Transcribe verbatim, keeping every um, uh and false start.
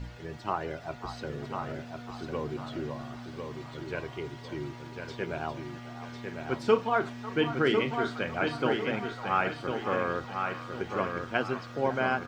an entire episode, entire episode devoted to, uh, devoted to, dedicated to Tim Allen. But so far it's been pretty so interesting. I still think I prefer the Drunken Peasants format.